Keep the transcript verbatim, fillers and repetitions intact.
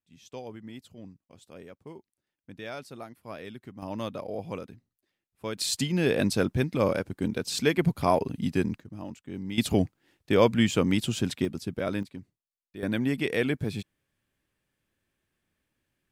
de står oppe i metroen og stræger på, men det er altså langt fra alle københavnere, der overholder det. For et stigende antal pendlere er begyndt at slække på kravet i den københavnske metro. Det oplyser metroselskabet til Berlingske. Det er nemlig ikke alle passagerer,